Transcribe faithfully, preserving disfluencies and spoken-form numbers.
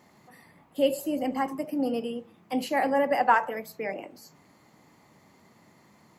K H C has impacted the community and share a little bit about their experience.